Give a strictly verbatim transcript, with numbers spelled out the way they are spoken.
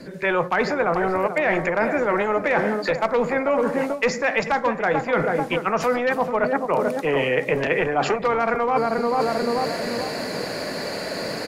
de los países de la Unión Europea, integrantes de la Unión Europea. Se está produciendo esta, esta contradicción. Y no nos olvidemos, por ejemplo, eh, en, el, en el asunto de la renovables,